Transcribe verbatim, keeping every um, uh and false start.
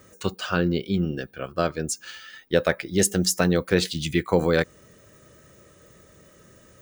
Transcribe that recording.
totalnie inny, prawda? Więc ja tak jestem w stanie określić wiekowo, jak